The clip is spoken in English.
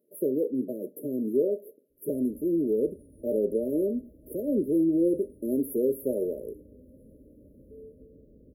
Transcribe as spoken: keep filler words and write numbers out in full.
So written by Tom York, Johnny Greenwood, Ed O'Brien, Karen Greenwood, and Phil Selway.